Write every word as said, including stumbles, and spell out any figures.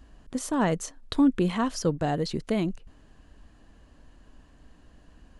Besides, 'twon't be half so bad as you think.